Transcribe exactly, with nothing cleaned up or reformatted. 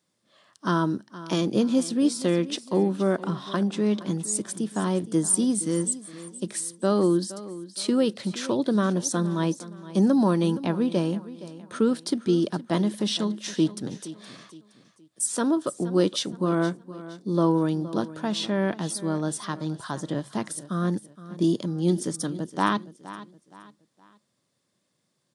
Um, and in his research, over one hundred sixty-five diseases exposed to a controlled amount of sunlight in the morning every day proved to be a beneficial treatment, some of which were lowering blood pressure as well as having positive effects on the immune system. But that